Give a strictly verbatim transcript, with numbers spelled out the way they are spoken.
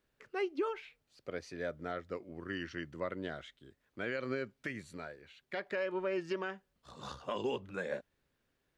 найдешь? Спросили однажды у рыжей дворняжки. Наверное, ты знаешь, какая бывает зима? Холодная.